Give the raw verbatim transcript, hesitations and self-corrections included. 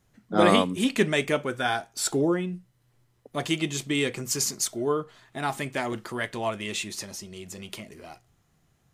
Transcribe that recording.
But um, he, he could make up with that scoring. Like, he could just be a consistent scorer, and I think that would correct a lot of the issues Tennessee needs, and he can't do that.